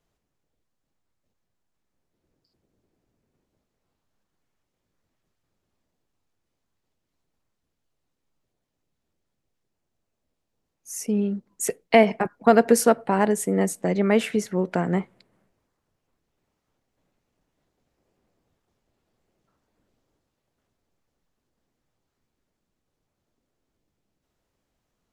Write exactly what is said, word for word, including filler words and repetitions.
Sim. Se- É, a- quando a pessoa para assim na cidade é mais difícil voltar, né?